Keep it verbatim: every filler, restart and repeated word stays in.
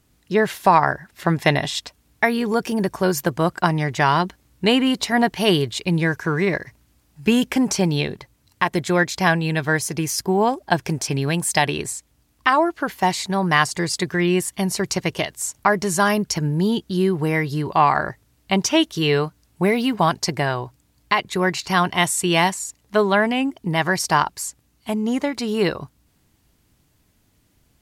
You're far from finished. Are you looking to close the book on your job? Maybe turn a page in your career? Be continued at the Georgetown University School of Continuing Studies. Our professional master's degrees and certificates are designed to meet you where you are and take you where you want to go. At Georgetown S C S, the learning never stops, and neither do you.